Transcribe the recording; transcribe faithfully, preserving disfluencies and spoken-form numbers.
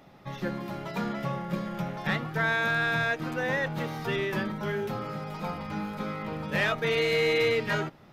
and cry to let you see them through. There'll be no